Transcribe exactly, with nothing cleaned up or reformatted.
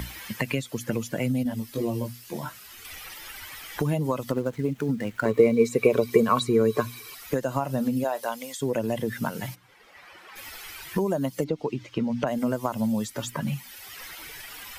että keskustelusta ei meinannut tulla loppua. Puheenvuorot olivat hyvin tunteikkaita ja niissä kerrottiin asioita, joita harvemmin jaetaan niin suurelle ryhmälle. Luulen, että joku itki, mutta en ole varma muistostani.